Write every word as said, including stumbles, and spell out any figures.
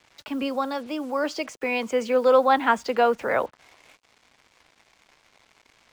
can be one of the worst experiences your little one has to go through.